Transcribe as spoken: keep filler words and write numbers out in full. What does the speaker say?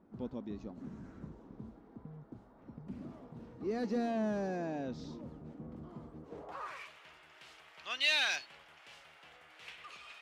po tobie, ziom. Jedziesz! No nie!